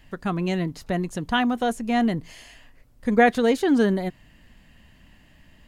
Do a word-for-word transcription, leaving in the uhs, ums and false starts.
for coming in and spending some time with us again. And congratulations. And, and